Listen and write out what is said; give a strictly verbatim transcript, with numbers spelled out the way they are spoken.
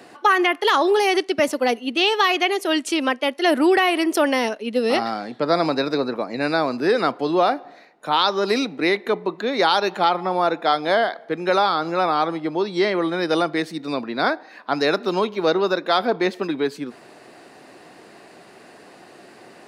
அப்ப அந்த இடத்துல அவங்கள எதிர்த்து பேசக்கூடாது. இதே வாய் தானே சொல்லிச்சு மற்ற இடத்துல ரூடா இருன்னு சொன்ன இதுவு. இப்பதான் நம்ம அந்த இடத்துக்கு வந்திருக்கோம். என்னன்னா வந்து நான் பொதுவா காதலில் பிரேக்கப்புக்கு யாரு காரணமா இருக்காங்க, பெண்களா ஆண்களா ஆரம்பிக்கும் போது ஏன் இவ்வளவு நேரம் இதெல்லாம் பேசிக்கிட்டு இருந்தோம் அப்படின்னா அந்த இடத்தை நோக்கி வருவதற்காக பேஸ்மெண்ட்டுக்கு பேசிக்கிட்டு